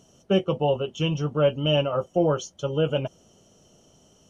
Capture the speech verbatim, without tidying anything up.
despicable that gingerbread men are forced to live in